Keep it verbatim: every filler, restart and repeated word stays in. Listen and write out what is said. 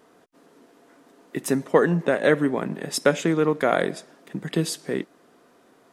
It's important that everyone, especially little guys, can participate.